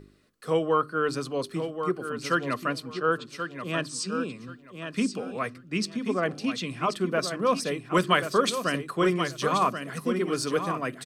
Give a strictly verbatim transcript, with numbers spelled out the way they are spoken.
co-workers as well as people, people from church, you know, friends from church, and seeing people like these people that I'm teaching how to invest in real estate with my first friend quitting his job. I think it was within like